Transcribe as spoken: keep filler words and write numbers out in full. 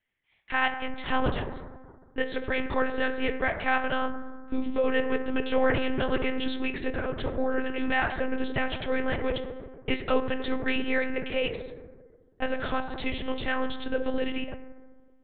Had intelligence. The Supreme Court Associate Brett Kavanaugh, who voted with the majority in Milligan just weeks ago to order the new mask under the statutory language, is open to rehearing the case as a constitutional challenge to the validity